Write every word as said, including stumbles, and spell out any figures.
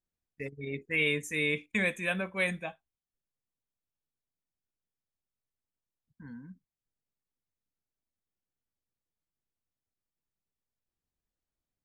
Sí, sí, sí, me estoy dando cuenta. Mm.